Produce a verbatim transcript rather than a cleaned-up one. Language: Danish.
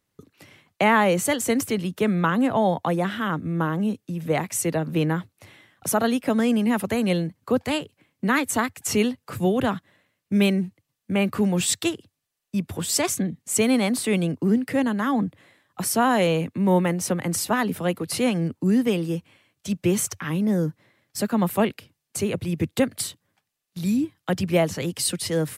Er selv selvstændig gennem mange år, og jeg har mange iværksættervenner. Og så er der lige kommet en ind her fra Danielen. Goddag. Nej tak til kvoter, men man kunne måske i processen sende en ansøgning uden køn og navn, og så øh, må man som ansvarlig for rekrutteringen udvælge de bedst egnede. Så kommer folk til at blive bedømt lige, og de bliver altså ikke sorteret